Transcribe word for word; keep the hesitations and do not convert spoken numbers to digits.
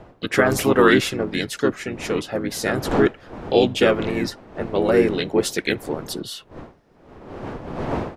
The transliteration of the inscription shows heavy Sanskrit, Old Javanese, and Malay linguistic influences.